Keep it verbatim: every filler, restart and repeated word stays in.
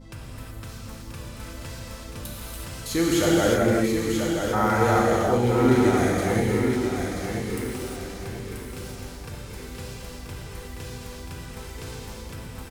Ṣé o ṣàlàyé ṣé o ṣàlàyé ààrẹ àkọ́kọ́ ní orílẹ̀-èdè Nàìjíríà?